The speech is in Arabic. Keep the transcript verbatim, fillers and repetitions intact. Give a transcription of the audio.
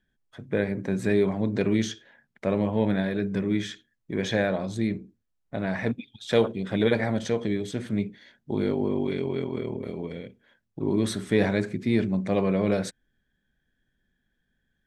خد بالك انت ازاي؟ ومحمود درويش طالما هو من عائلة درويش يبقى شاعر عظيم. انا احب احمد شوقي، خلي بالك احمد شوقي بيوصفني و- و- و- و- و- و- ويوصف فيا حاجات كتير من طلب العلا.